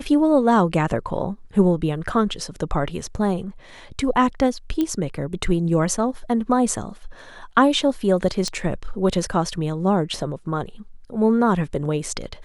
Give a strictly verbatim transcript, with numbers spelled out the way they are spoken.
if you will allow Gathercole, who will be unconscious of the part he is playing, to act as peacemaker between yourself and myself, I shall feel that his trip, which has cost me a large sum of money, will not have been wasted.